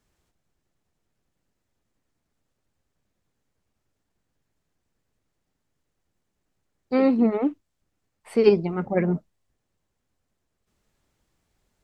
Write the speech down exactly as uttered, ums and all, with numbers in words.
Ujú. Sí, yo me acuerdo.